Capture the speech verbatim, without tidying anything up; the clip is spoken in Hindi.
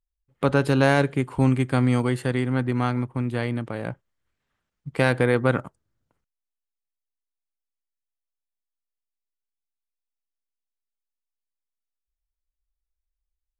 पता चला यार कि खून की कमी हो गई शरीर में, दिमाग में खून जा ही ना पाया। क्या करे पर।